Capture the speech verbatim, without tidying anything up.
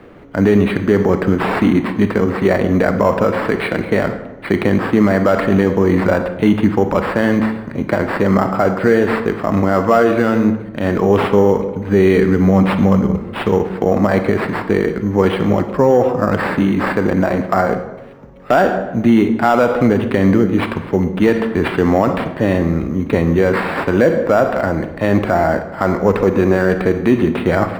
and then you should be able to see its details here in the About Us section here. So you can see my battery level is at eighty-four percent. You can see M A C address, the firmware version, and also the remote model. So for my case it's the Voice Remote Pro R C seven ninety-five. Right? The other thing that you can do is to forget this remote, and you can just select that and enter an auto-generated digit here